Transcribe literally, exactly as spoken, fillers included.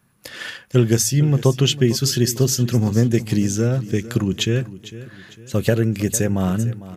Îl găsim totuși pe Iisus Hristos într-un moment de criză, pe cruce, sau chiar în Ghețeman,